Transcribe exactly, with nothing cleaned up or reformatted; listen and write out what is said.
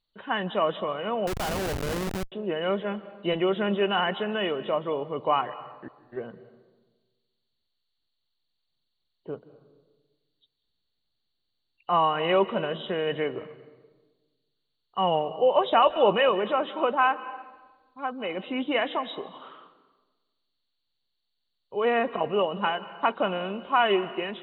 看教授，因为我感觉我们研究生研究生阶段还真的有教授会挂人。对。啊、呃，也有可能是这个。哦，我我想我们有个教授他他每个 P P T 还上锁，我也搞不懂他他可能怕有点